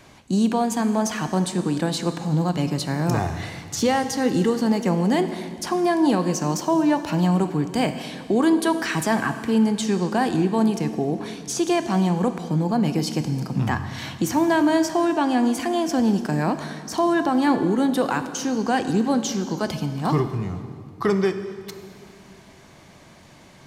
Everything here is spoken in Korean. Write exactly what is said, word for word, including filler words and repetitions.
이 번, 삼 번, 사 번 출구 이런 식으로 번호가 매겨져요. 네. 지하철 일 호선의 경우는 청량리역에서 서울역 방향으로 볼 때 오른쪽 가장 앞에 있는 출구가 일 번이 되고 시계 방향으로 번호가 매겨지게 되는 겁니다. 음. 이 성남은 서울 방향이 상행선이니까요. 서울 방향 오른쪽 앞 출구가 일 번 출구가 되겠네요. 그렇군요. 그런데